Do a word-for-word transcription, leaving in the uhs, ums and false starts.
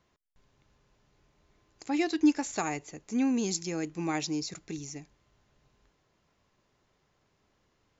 твое тут не касается ты не умеешь делать бумажные сюрпризы